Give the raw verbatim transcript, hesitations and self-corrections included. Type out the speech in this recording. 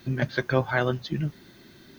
Mexico Highlands Unit.